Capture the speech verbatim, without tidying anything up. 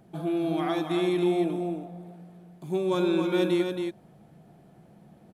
عديل هو الملك